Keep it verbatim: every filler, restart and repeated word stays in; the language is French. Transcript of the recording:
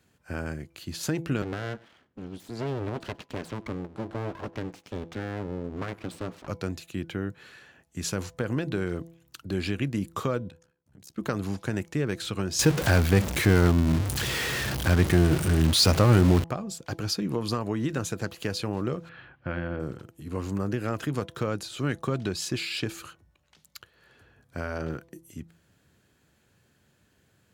euh, qui simplement... Vous utilisez une autre application comme Google Authenticator ou Microsoft Authenticator et ça vous permet de, de gérer des codes. Un petit peu quand vous vous connectez avec, sur un site avec, euh, avec un, un utilisateur, un mot de passe. Après ça, il va vous envoyer dans cette application-là, euh, il va vous demander de rentrer votre code. C'est souvent un code de six chiffres. Euh, et